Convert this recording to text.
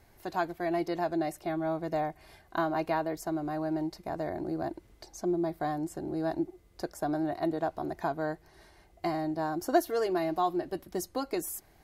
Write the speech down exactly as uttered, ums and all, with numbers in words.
photographer, and I did have a nice camera over there. Um, I gathered some of my women together, and we went, some of my friends, and we went and took some, and it ended up on the cover. And um, so that's really my involvement. But this book is